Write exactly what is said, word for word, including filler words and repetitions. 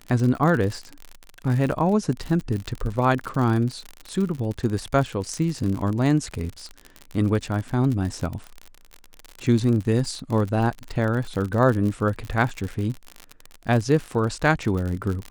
As an artist, I had always attempted to provide crimes suitable to the special season or landscapes in which I found myself. Choosing this or that terrace or garden for a catastrophe, as if for a statuary group.